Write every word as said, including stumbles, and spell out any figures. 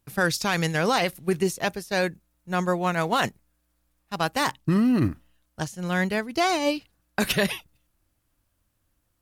the first time in their life with this episode number one oh one. How about that? Mm. Lesson learned every day. Okay.